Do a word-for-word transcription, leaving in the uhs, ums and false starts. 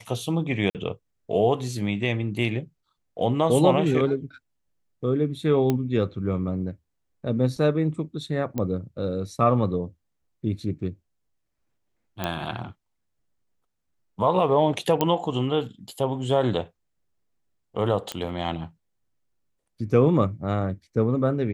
başkası mı giriyordu? O, o dizi miydi emin değilim. Ondan sonra Olabilir, şey, öyle öyle bir şey oldu diye hatırlıyorum ben de. Ya mesela beni çok da şey yapmadı. E, sarmadı o ilk ipi. he. Vallahi ben onun kitabını okuduğumda kitabı güzeldi. Öyle hatırlıyorum yani. Kitabı mı? Ha, kitabını ben de